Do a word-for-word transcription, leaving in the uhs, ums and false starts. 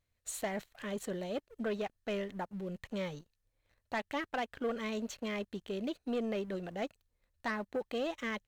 self isolate រយៈពេល ដប់បួន ថ្ងៃតើការផ្ដាច់ខ្លួនឯងឆ្ងាយពីគេនេះមានន័យដូចម្ដេចតើពួកគេអាច